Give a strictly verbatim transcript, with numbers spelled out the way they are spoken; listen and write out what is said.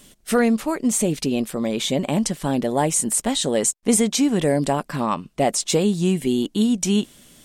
For important safety information and to find a licensed specialist, visit Juvederm dot com. That's J U V E D